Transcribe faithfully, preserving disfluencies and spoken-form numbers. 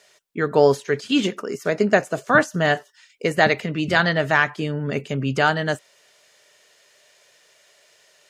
your goals strategically. So I think that's the first myth, is that it can be done in a vacuum. It can be done in a